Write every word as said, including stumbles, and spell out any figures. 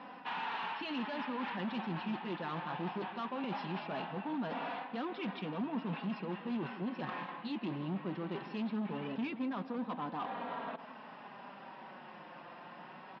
县里要求船至禁区，队长法图斯高高跃起，甩头攻门，杨志只能目送皮球飞入死角，一比零，贵州队先声夺人。体育频道综合报道。